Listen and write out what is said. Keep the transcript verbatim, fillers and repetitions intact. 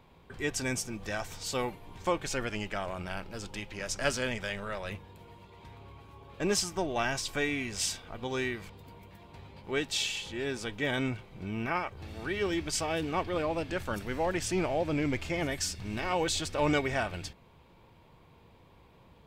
it's an instant death, so focus everything you got on that as a D P S, as anything, really. And this is the last phase, I believe, which is, again, not really beside, not really all that different. We've already seen all the new mechanics, now it's just, oh no, we haven't.